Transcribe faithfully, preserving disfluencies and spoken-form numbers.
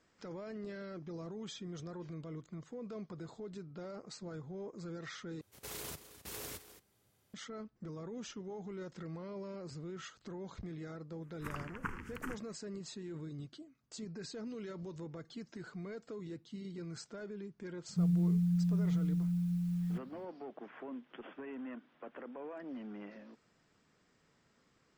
Крэдытаванне Беларусі міжнародным валютным фондам падыходзіць да свайго завяршэння. Беларусь увогуле атрымала звыш трох мільярдаў даляраў. Як можна ацаніць яе вынікі? Ці дасягнулі абодва бакі тых мэтаў, якія яны ставілі перад сабой? Спадар Жаліба. З аднаго боку, фонд сваімі патрабаваннямі